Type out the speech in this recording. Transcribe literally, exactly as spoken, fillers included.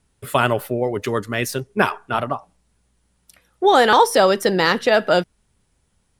the Final Four with George Mason? No, not at all. Well, and also it's a matchup of